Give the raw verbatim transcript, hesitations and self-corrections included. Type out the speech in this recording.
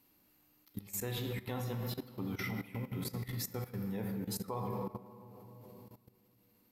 Il s'agit du quinzième titre de champion de Saint-Christophe-et-Niévès de l'histoire du club.